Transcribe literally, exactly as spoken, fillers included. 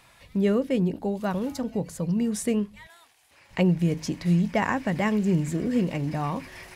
nhớ về những cố gắng trong cuộc sống mưu sinh. Anh Việt, chị Thúy đã và đang gìn giữ hình ảnh đó